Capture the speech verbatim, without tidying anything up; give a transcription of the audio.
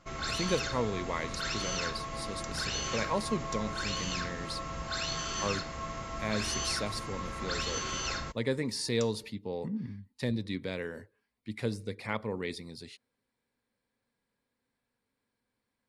I think that's probably why, just because Endeavor's so specific. But I also don't think engineers are as successful in the field as other people. Like, I think salespeople mm. tend to do better because the capital raising is a